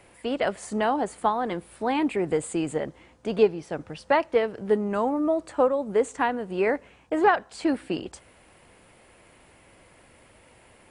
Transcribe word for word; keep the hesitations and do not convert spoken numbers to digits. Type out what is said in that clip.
feet of snow has fallen in Flandreau this season. To give you some perspective, the normal total this time of year is about two feet.